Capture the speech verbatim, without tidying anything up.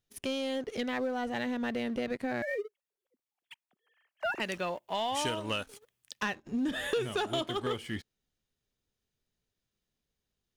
scanned and I realized I didn't have my damn debit card. I had to go all. Should have left. I no, so, with the groceries.